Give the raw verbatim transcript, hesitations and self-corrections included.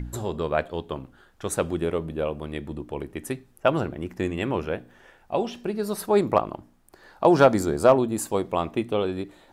rozhodovať o tom, čo sa bude robiť alebo nebudú politici. Samozrejme, nikto iný nemôže. A už príde so svojím plánom. A už avizuje za ľudí svoj plán, títo ľudí.